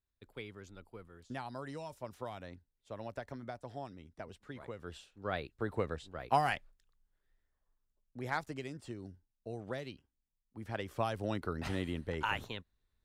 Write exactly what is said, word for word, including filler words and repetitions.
the quavers and the quivers. Now, I'm already off on Friday, so I don't want that coming back to haunt me. That was pre-quivers. Right. right. Pre-quivers. Right. All right. We have to get into already. We've had a five oinker in Canadian bacon. I can't